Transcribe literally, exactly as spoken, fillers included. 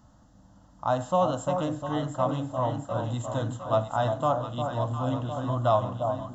I saw the second train coming from a distance, but I thought it was going to slow down.